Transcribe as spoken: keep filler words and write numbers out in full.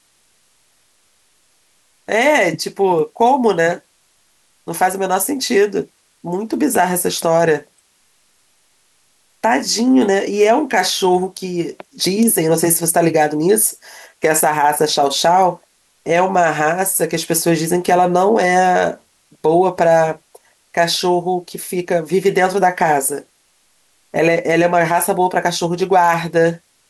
É, tipo, como, né? Não faz o menor sentido. Muito bizarra essa história. Tadinho, né? E é um cachorro que dizem, não sei se você está ligado nisso, que essa raça Chow Chow é uma raça que as pessoas dizem que ela não é boa para cachorro que fica, vive dentro da casa. Ela é, ela é uma raça boa para cachorro de guarda.